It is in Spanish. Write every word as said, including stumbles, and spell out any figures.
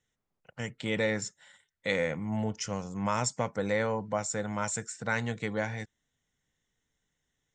requieres eh, muchos más papeleos, va a ser más extraño que viajes